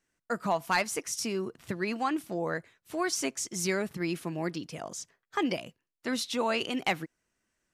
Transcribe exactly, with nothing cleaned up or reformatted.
or call five six two, three one four, four six zero three for more details. Hyundai, there's joy in every